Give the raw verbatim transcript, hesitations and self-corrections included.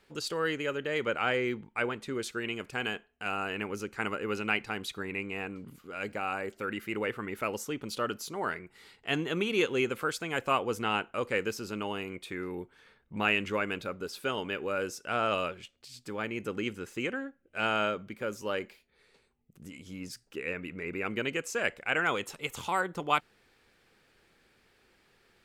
the story the other day, but I I went to a screening of Tenet, uh, and it was a kind of a, it was a nighttime screening, and a guy thirty feet away from me fell asleep and started snoring, and immediately the first thing I thought was not, okay, this is annoying to my enjoyment of this film. It was, uh, do I need to leave the theater? Uh, because like he's maybe I'm gonna get sick. I don't know. It's it's hard to watch.